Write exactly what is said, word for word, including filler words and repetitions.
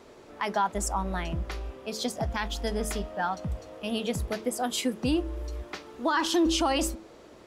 I got this online. It's just attached to the seatbelt, and you just put this on Shopee. Wash and choice.